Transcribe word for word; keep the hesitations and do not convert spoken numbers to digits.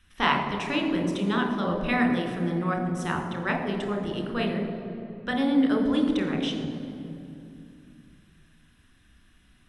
Fact: the trade winds do not flow apparently from the north and south directly toward the equator, but in an oblique direction.